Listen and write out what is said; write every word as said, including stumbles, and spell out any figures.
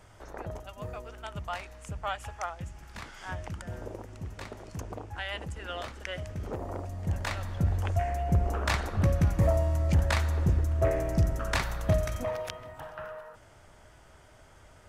I woke up with another bite, surprise, surprise, and uh, I edited a lot today.